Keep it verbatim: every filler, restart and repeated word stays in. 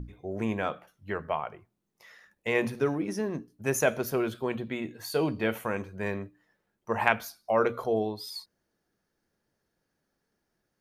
lean up your body. And the reason this episode is going to be so different than perhaps articles